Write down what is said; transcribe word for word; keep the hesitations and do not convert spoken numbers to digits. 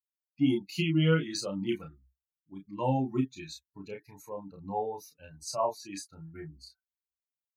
The interior is uneven, with low ridges projecting from the north and southeastern rims.